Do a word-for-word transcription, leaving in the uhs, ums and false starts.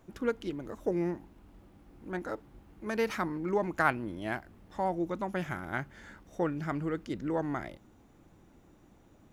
ธุรกิจมันก็คงมันก็ไม่ได้ทำร่วมกันอย่างเงี้ยพ่อกูก็ต้องไปหาคนทำธุรกิจร่วมใหม่